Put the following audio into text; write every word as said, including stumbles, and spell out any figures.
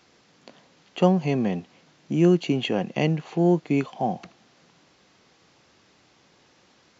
Chong Heman Yeo Shih Yun and Foo Kwee Horng